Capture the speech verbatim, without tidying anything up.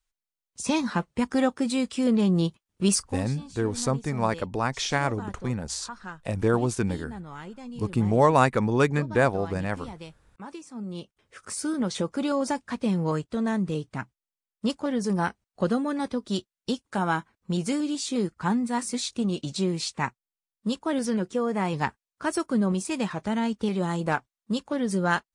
せんはっぴゃくろくじゅうきゅうねんに Then there was something like a black shadow between us, and there was the nigger, looking more like a malignant devil than ever. マディソンに複数の食料雑貨店を営んでいた。ニコルズが子供の時、一家はミズーリ州カンザスシティに移住した。ニコルズの兄弟が家族の店で働いている間、ニコルズは